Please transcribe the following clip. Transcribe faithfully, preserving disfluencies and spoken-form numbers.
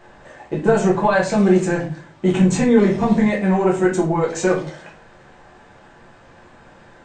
It does require somebody to be continually pumping it in order for it to work. So